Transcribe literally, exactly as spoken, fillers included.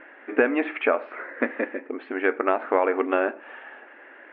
Téměř včas. To myslím, že je pro nás chvályhodné.